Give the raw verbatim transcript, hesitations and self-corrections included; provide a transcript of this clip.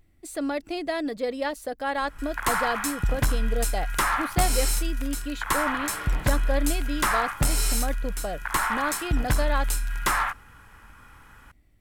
समर्थें दा नजरिया सकारात्मक अजादी उप्पर केंद्रत ऐ, कुसै व्यक्ति दी किश होने जां करने दी वास्तविक समर्थ उप्पर, नां के नकारात्मक।